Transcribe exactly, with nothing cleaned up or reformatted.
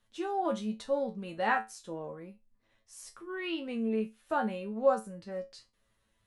Georgie told me that story. Screamingly funny, wasn't it?